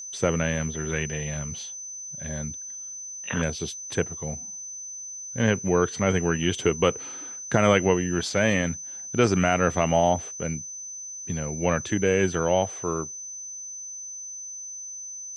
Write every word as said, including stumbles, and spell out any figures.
seven a.m.s, there's eight a.m.s, and yeah. I mean, that's just typical, and it works, and I think we're used to it. But kind of like what you were saying, it doesn't matter if I'm off and, you know, one or two days are off for